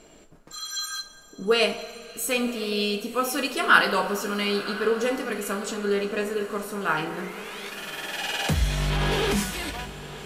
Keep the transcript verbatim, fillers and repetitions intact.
Uè, senti, ti posso richiamare dopo se non è iperurgente perché stiamo facendo le riprese del corso online.